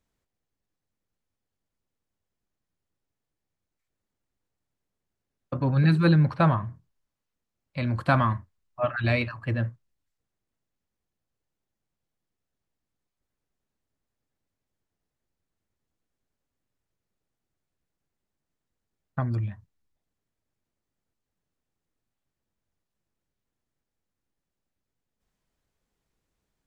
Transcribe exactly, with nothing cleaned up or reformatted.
طب وبالنسبة للمجتمع، المجتمع بره العيلة وكده. الحمد لله.